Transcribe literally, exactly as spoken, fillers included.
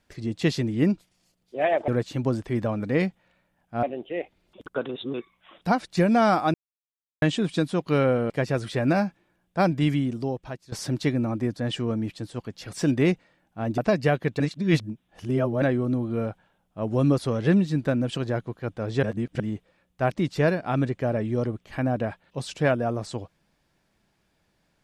특히 최신인 야야 그래 침보즈推到的 아 그렇지 그래서 다 전화 안 전수 그 가샤주잖아 단 디비 로 파치 섬체가 나한테 전수와 미친소 그 쳤는데 아 자타 자켓 리아와나 요노가 원모서 림진단 납속 자고 갔다 자디 프리 다티처 아메리카라 유럽 캐나다 오스트레일리아라서